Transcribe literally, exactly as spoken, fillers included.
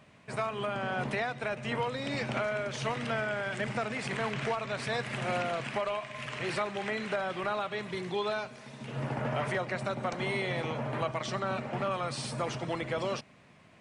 Des del Teatre Tívoli són, anem tardíssim, un quart de set, però és el moment de donar la benvinguda, en fi, el que ha estat per mi la persona, una de les, dels comunicadors